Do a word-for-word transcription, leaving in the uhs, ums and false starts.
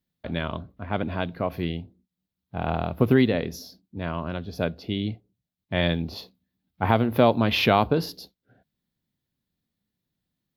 right now. I haven't had coffee uh, for three days now, and I've just had tea, and I haven't felt my sharpest.